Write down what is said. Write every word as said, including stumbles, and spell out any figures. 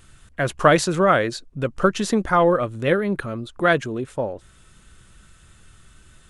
As prices rise, the purchasing power of their incomes gradually falls.